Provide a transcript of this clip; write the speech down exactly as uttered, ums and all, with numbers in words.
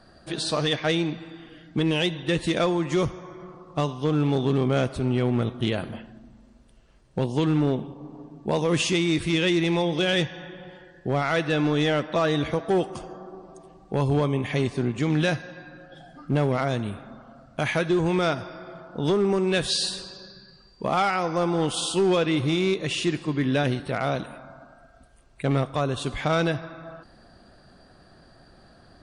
في الصحيحين من عدة أوجه. الظلم ظلمات يوم القيامة، والظلم وضع الشيء في غير موضعه وعدم إعطاء الحقوق، وهو من حيث الجملة نوعان: أحدهما ظلم النفس، وأعظم صوره الشرك بالله تعالى، كما قال سبحانه: